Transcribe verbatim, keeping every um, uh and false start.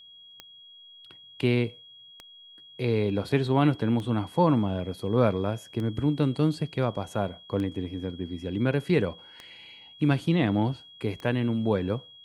que eh, los seres humanos tenemos una forma de resolverlas, que me pregunto entonces qué va a pasar con la inteligencia artificial. Y me refiero, imaginemos que están en un vuelo